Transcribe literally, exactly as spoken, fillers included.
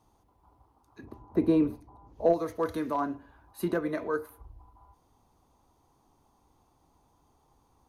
the games, all their sports games on C W Network